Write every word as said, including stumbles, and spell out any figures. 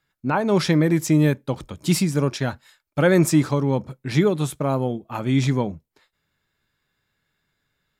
najnovšej medicíne tohto tisícročia, prevencii chorôb, životosprávou a výživou.